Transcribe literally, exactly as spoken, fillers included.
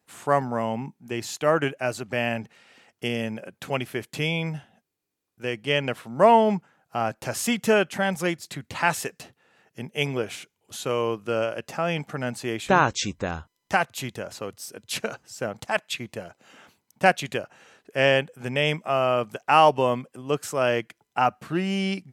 from Rome. They started as a band in twenty fifteen. They, again, they're from Rome. Uh, Tacita translates to tacit in English. So the Italian pronunciation... Tacita. Tacita. So it's a ch sound. Tacita. Tacita. And the name of the album looks like Apri